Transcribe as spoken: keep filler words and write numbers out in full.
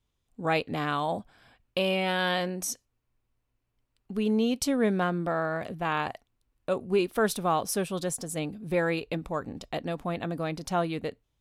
right now. And we need to remember that we, first of all, social distancing, very important. At no point am I going to tell you that